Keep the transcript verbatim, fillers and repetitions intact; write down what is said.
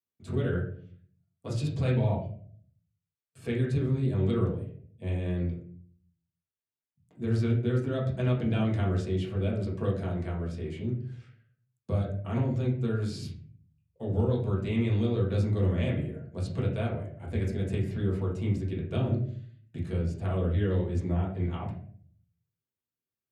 Twitter, let's just play ball, figuratively and literally. And there's a there's there up, an up and down conversation for that. There's a pro-con conversation. But I don't think there's a world where Damian Lillard doesn't go to Miami here. Let's put it that way. I think it's going to take three or four teams to get it done because Tyler Hero is not an op.